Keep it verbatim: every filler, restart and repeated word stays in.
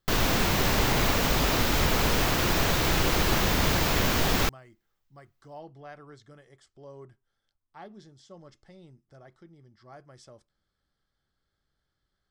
My, my gallbladder is going to explode. I was in so much pain that I couldn't even drive myself.